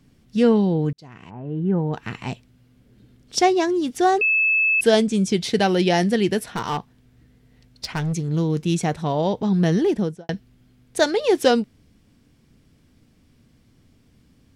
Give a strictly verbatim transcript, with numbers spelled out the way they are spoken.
又窄又矮。山羊一钻，钻进去吃到了园子里的草。长颈鹿低下头往门里头钻，怎么也钻不